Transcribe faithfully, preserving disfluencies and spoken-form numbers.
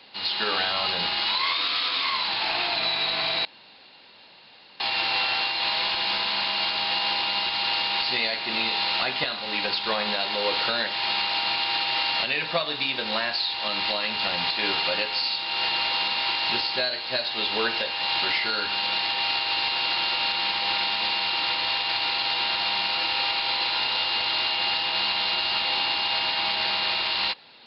Screw around and see, I can I can't believe it's drawing that low a current. And it'd probably be even less on flying time too, but it's this static test was worth it for sure.